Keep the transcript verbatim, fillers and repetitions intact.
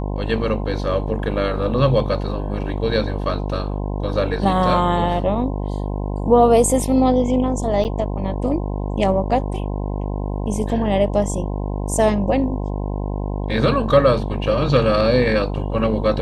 Oye, pero pesado porque la verdad los aguacates son muy ricos y hacen falta con salecita. Uf. Claro. O a veces uno hace así una ensaladita con atún y aguacate. Y sí como la arepa así. Saben buenos. Eso nunca lo he escuchado, ensalada de atún con aguacate.